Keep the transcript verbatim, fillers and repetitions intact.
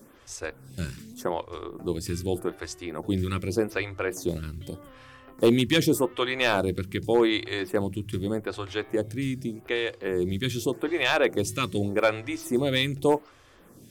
eh. diciamo, dove si è svolto il festino, quindi una presenza impressionante. E mi piace sottolineare, perché poi eh, siamo tutti ovviamente soggetti a critiche, eh, mi piace sottolineare che è stato un grandissimo evento